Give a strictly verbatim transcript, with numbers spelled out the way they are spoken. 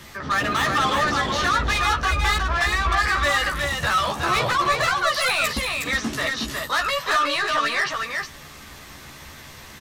A friend of my followers are chopping up the bed for new murder vid. So, we filmed the film machine. Here's the pitch. Let me film you killing your